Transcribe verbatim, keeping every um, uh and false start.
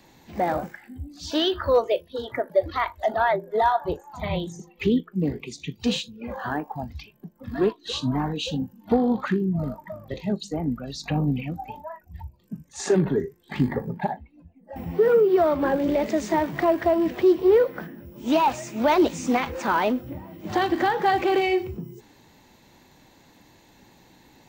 milk. She calls it peak of the pack, and I love its taste. Peak milk is traditionally of high quality. Rich, nourishing, full cream milk that helps them grow strong and healthy. Simply peak of the pack. Will your mummy let us have cocoa with peak milk? Yes, when it's snack time. Time for cocoa, kiddo.